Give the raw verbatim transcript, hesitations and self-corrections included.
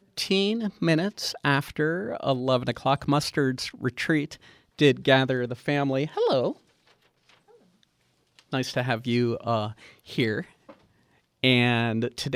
Fifteen minutes after eleven o'clock, Mustard's retreat did gather the family. Hello. Nice to have you uh, here. And today